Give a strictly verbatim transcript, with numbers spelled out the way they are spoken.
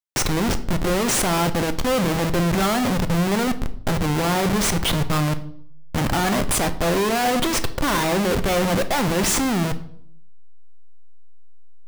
Employees saw that a table had been drawn into the middle of the wide reception hall, and on it sat the largest pie that they had ever seen.